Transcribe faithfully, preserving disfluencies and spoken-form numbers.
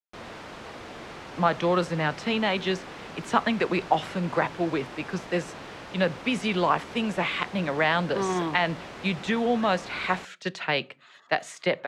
My daughters are now teenagers. It's something that we often grapple with because there's, you know, busy life, things are happening around us, mm. and you do almost have to take that step